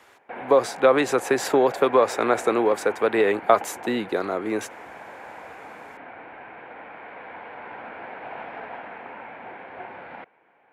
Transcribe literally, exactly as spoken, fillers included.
Börs, det har visat sig svårt för börsen nästan oavsett värdering att stiga när vinst.